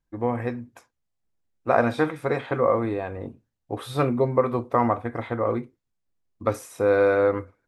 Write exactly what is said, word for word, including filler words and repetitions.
جو هيد. لا انا شايف الفريق حلو قوي يعني، وخصوصا الجون برضو بتاعهم على فكره حلو قوي. بس